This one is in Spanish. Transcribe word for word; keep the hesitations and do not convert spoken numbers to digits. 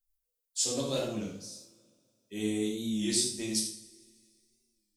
son dos cuadrículas. Eh, y es, es